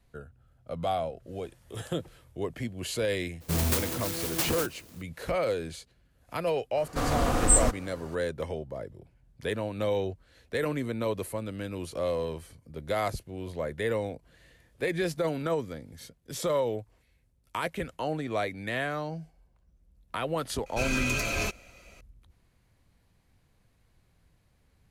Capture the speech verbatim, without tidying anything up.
about what what people say when it comes to the church, because I know oftentimes they probably never read the whole Bible. They don't know. They don't even know the fundamentals of the Gospels. Like they don't. They just don't know things. So I can only like now. I want to only.